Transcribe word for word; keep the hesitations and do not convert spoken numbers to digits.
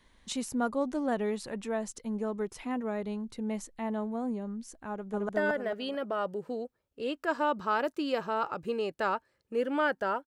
She smuggled the letters addressed in Gilbert's handwriting to Miss Anna Williams out of the letter. Naveen Babuः एकः भारतीयः अभिनेता, निर्माता,